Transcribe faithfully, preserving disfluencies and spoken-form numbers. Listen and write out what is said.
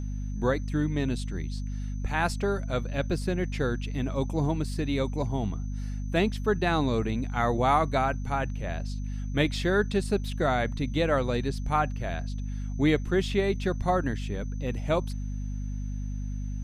Breakthrough Ministries, pastor of Epicenter Church in Oklahoma City, Oklahoma. Thanks for downloading our Wow God podcast. Make sure to subscribe to get our latest podcast. We appreciate your partnership. It helps